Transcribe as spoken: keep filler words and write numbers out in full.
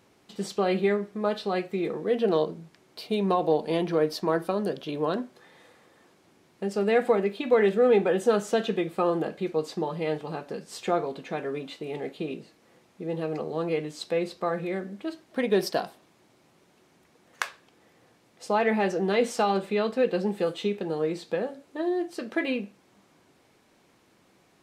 Display here, much like the original T-Mobile Android smartphone, the G one. And so therefore the keyboard is roomy, but it's not such a big phone that people with small hands will have to struggle to try to reach the inner keys. Even have an elongated space bar here, just pretty good stuff. Slider has a nice solid feel to it, doesn't feel cheap in the least bit, and it's a pretty